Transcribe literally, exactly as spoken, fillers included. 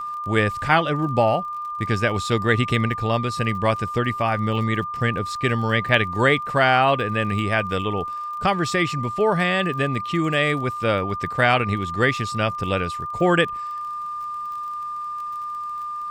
with Kyle Edward Ball, because that was so great. He came into Columbus and he brought the thirty-five millimeter print of Skinamarink, had a great crowd, and then he had the little conversation beforehand and then the Q and A with the, with the crowd, and he was gracious enough to let us record it.